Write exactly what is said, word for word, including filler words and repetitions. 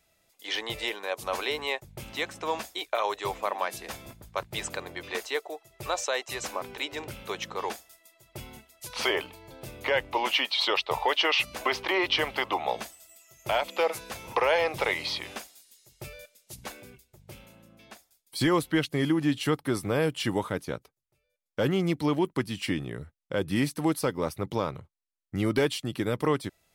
Еженедельное обновление в текстовом и аудиоформате. Подписка на библиотеку на сайте смарт ридинг точка ру. Цель. Как получить все, что хочешь, быстрее, чем ты думал. Автор Брайан Трейси. Все успешные люди четко знают, чего хотят. Они не плывут по течению, а действуют согласно плану. Неудачники, напротив,